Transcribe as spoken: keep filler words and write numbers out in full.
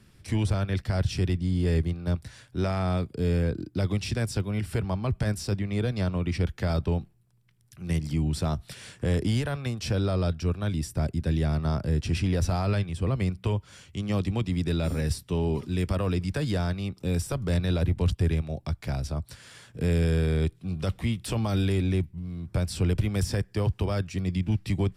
chiusa nel carcere di Evin, la, eh, la coincidenza con il fermo a Malpensa di un iraniano ricercato negli U S A. Eh, Iran incella la giornalista italiana eh, Cecilia Sala in isolamento, ignoti motivi dell'arresto. Le parole di Tajani, eh, sta bene, la riporteremo a casa. Eh, da qui insomma le, le, penso le prime sette otto pagine di tutti